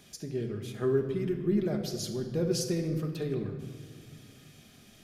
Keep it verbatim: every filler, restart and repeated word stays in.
Investigators, her repeated relapses were devastating for Taylor.